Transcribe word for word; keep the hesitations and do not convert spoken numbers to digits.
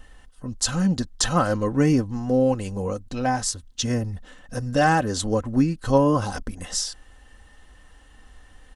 From time to time a ray of morning or a glass of gin, and that is what we call happiness.